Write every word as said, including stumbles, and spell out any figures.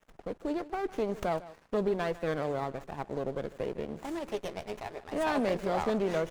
quickly approaching, so it'll be nice there in early August to have a little bit of savings. I might take advantage of it myself. Yeah, I may too. Well. I was going to do no